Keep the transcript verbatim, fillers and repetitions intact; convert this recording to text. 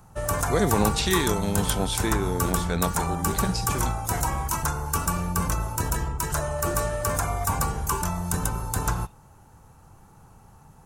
Ouais, volontiers, on, on, se fait, on se fait un apéro le week-end si tu veux.